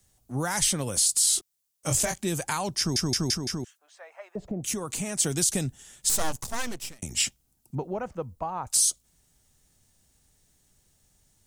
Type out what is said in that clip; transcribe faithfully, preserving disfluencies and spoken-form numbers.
rationalists, effective altruists who say, hey, this can cure cancer, this can solve climate change. But what if the bots